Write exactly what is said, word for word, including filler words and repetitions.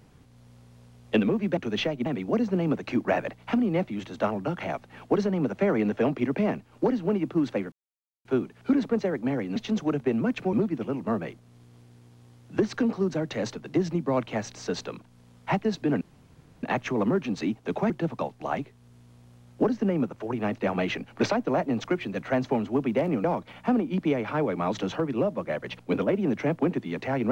In the movie Back to the Shaggy Bambi, what is the name of the cute rabbit? How many nephews does Donald Duck have? What is the name of the fairy in the film Peter Pan? What is Winnie the Pooh's favorite food? Who does Prince Eric marry? And questions would have been much more movie The Little Mermaid. This concludes our test of the Disney broadcast system. Had this been an actual emergency, the quite difficult, like, what is the name of the forty-ninth Dalmatian? Recite the Latin inscription that transforms Wilby Daniel dog. How many E P A highway miles does Herbie the Love Bug average? When the Lady and the Tramp went to the Italian